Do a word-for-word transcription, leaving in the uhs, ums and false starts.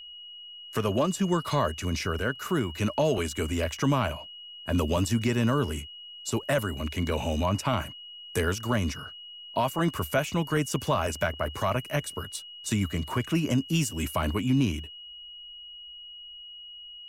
For the ones who work hard to ensure their crew can always go the extra mile, and the ones who get in early so everyone can go home on time, there's Grainger, offering professional-grade supplies backed by product experts so you can quickly and easily find what you need.